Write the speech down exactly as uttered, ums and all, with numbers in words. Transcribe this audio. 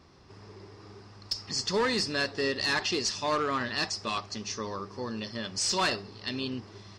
Satori's method actually is harder on an Xbox controller, according to him. Slightly. I mean,